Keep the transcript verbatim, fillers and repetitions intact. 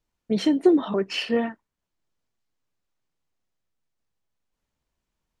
米线这么好吃？